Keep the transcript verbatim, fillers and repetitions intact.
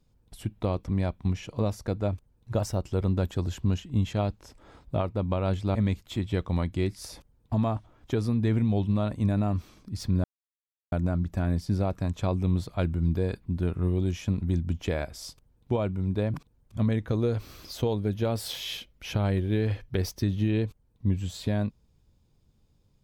süt dağıtımı yapmış, Alaska'da gaz hatlarında çalışmış, inşaatlarda, barajlar emekçi Giacomo Gates. Ama cazın devrim olduğuna inanan isimlerden bir tanesi zaten çaldığımız albümde The Revolution Will Be Jazz. Bu albümde Amerikalı soul ve caz şairi, besteci, müzisyen